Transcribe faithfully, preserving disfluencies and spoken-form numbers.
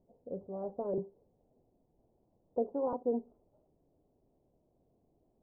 It was a lot of fun. Thanks for watching.